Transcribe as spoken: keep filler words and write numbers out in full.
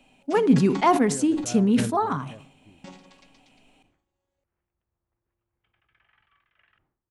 When did you ever see Timmy fly?